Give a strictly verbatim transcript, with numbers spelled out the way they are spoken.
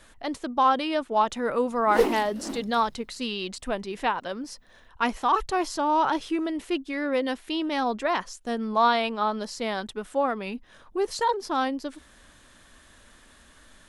and the body of water over our heads did not exceed twenty fathoms, I thought I saw a human figure in a female dress then lying on the sand before me, with some signs of